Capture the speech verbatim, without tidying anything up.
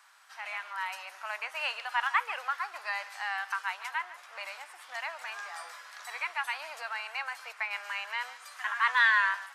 cari yang lain. Kalau dia sih kayak gitu, karena kan di rumah kan juga uh, kakaknya kan bedanya sih sebenarnya lumayan jauh. Tapi kan kakaknya juga mainnya masih pengen mainan anak-anak.